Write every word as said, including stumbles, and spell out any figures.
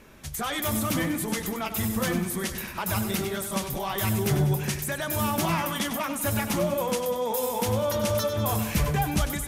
Tied up some ends with who not keep friends with. I don't need hear some boy I do. Say them want war with the wrong set of clothes.